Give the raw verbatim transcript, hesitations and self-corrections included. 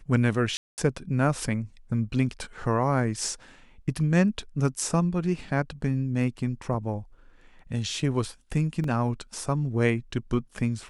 Whenever she said nothing and blinked her eyes, it meant that somebody had been making trouble, and she was thinking out some way to put things